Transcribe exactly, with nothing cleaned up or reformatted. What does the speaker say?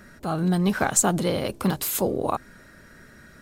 av människa så hade det kunnat få